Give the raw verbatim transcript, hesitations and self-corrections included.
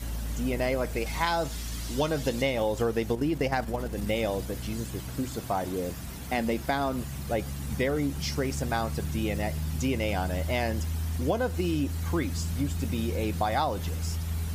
D N A. Like, they have one of the nails, or they believe they have one of the nails that Jesus was crucified with, and they found, like, very trace amounts of D N A, D N A on it. And one of the priests used to be a biologist,